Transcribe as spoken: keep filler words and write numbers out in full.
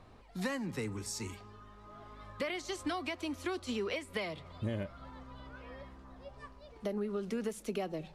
Then they will see. There is just no getting through to you, is there? Yeah. Then we will do this together.